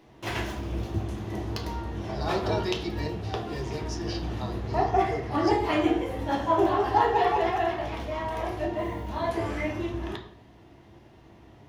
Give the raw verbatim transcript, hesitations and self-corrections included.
Leiterregiment der sächsischen Armee. Und dann eine Piste.